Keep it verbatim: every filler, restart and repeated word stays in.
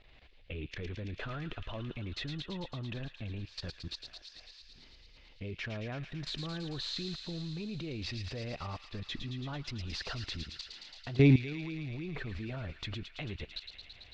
A trait of any kind, upon any terms, or under any circumstances. A triumphant smile was seen for many days thereafter to enlighten his countenance, and a knowing wink of the eye to give evidence